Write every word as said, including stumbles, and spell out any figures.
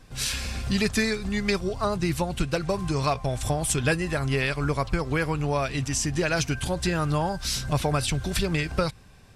Il était numéro un des ventes d'albums de rap en France l'année dernière. Le rappeur Werenoi est décédé à l'âge de trente et un ans. Information confirmée par